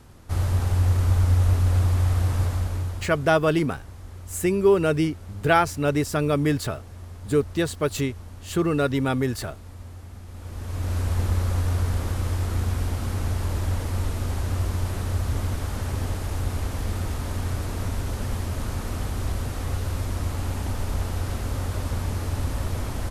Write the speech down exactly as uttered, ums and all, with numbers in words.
शब्दावलीमा सिङ्गो नदी द्रास नदीसँग मिल्छ, जो त्यसपछि सुरु नदीमा मिल्छ।